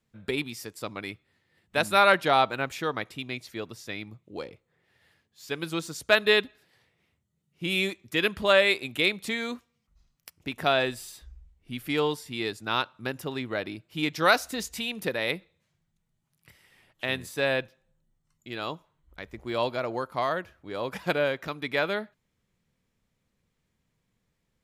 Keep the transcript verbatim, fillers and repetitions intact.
babysit somebody. That's mm. not our job, and I'm sure my teammates feel the same way. Simmons was suspended. He didn't play in game two because he feels he is not mentally ready. He addressed his team today and Jeez. said, you know, I think we all got to work hard. We all got to come together.